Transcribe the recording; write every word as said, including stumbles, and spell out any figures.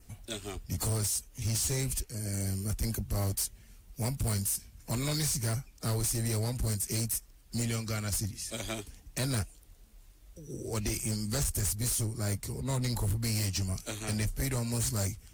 uh-huh. because he saved um, I think about one point on Nonisiga I was saving one point eight million Ghana cedis. Uh-huh. And uh, what the investors be so like not in coffee being ejuma and they've paid almost like